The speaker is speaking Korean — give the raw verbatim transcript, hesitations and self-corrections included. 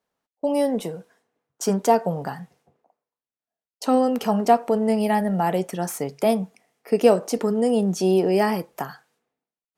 홍윤주, 진짜 공간. 처음 경작 본능이라는 말을 들었을 땐 그게 어찌 본능인지 의아했다.